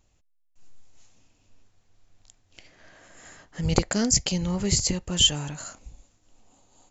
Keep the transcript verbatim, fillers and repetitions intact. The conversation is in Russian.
американские новости о пожарах